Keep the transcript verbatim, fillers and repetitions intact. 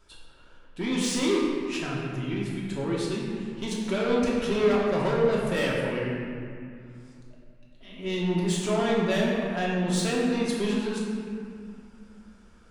"Do you see?" shouted the youth victoriously. "He's going to clear up the whole affair for you. In destroying them, and will send these visitors